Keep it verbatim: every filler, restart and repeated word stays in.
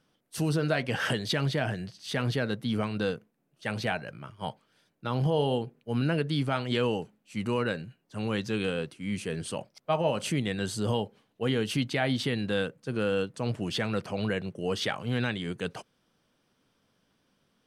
出生在一个很乡下很乡下的地方的乡下人嘛，齁，然后我们那个地方也有许多人成为这个体育选手，包括我去年的时候，我有去嘉义县的这个中埔乡的同仁国小，因为那里有一个